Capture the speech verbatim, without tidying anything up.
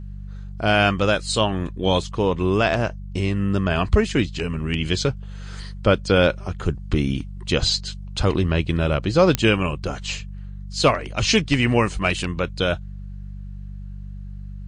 Um, but that song was called Letter in the Mail. I'm pretty sure he's German, Rudi Visser, but uh, I could be just totally making that up. He's either German or Dutch. Sorry, I should give you more information, but uh,